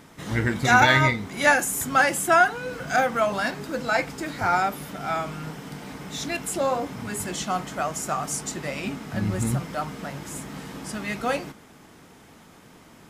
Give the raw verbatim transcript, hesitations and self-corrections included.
We heard some um, banging. Yes, my son uh, Roland would like to have um, schnitzel with a chanterelle sauce today and mm-hmm. with some dumplings. So we are going